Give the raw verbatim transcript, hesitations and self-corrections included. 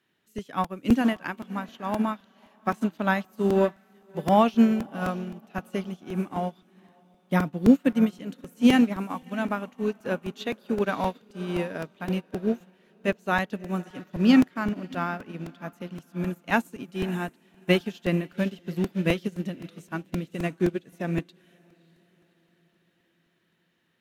sich auch im Internet einfach mal schlau macht, was sind vielleicht so Branchen, ähm, tatsächlich eben auch ja, Berufe, die mich interessieren. Wir haben auch wunderbare Tools äh, wie CheckU oder auch die äh, Planet Beruf Webseite, wo man sich informieren kann und da eben tatsächlich zumindest erste Ideen hat, welche Stände könnte ich besuchen, welche sind denn interessant für mich, denn der Göbit ist ja mit